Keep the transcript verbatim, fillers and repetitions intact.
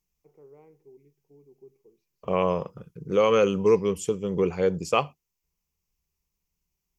اه، اللي هو البروبلم سولفنج والحاجات دي، صح؟